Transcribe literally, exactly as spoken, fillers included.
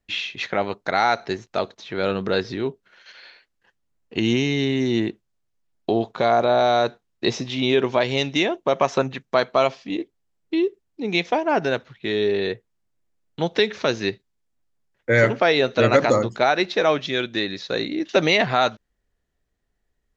escravocratas e tal que tiveram no Brasil. E o cara, esse dinheiro vai rendendo, vai passando de pai para filho e ninguém faz nada, né? Porque não tem o que fazer. Você não É, vai é entrar na casa do verdade. cara e tirar o dinheiro dele. Isso aí também é errado.